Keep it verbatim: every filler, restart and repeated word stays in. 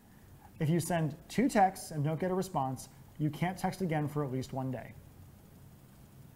If you send two texts and don't get a response, you can't text again for at least one day.